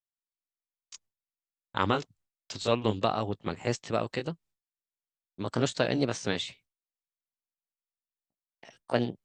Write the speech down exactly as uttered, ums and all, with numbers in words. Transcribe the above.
عملت تظلم بقى واتملحست بقى وكده. ما كانوش طايقيني بس ماشي. كان